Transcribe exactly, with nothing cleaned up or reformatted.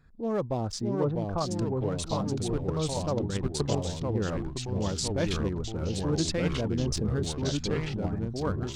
Laura Bassi was in constant correspondence with the most celebrated scholars in Europe, more especially with those who had attained eminence in her celestial line of work.